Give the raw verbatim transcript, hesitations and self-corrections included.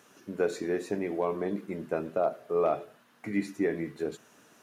decideixen igualment intentar la cristianització.